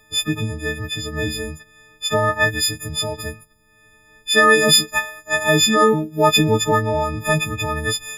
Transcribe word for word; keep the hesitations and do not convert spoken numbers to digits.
Speaking of business information, Star Legacy Consulting. Curious? As you're watching what's going on, thanks for joining us.